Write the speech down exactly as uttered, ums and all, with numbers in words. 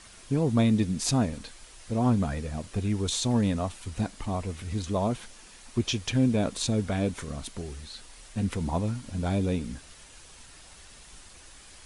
The old man didn't say it, but I made out that he was sorry enough for that part of his life which had turned out so bad for us boys, and for Mother and Aileen.